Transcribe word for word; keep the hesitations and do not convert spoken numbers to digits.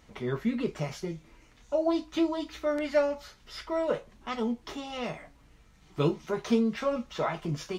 I don't care if you get tested. I'll wait two weeks for results. Screw it. I don't care. Vote for King Trump so I can stay